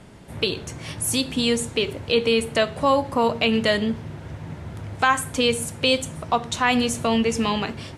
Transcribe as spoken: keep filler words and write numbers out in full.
speed. C P U speed. It is the quote-unquote and the fastest speed of Chinese phone this moment.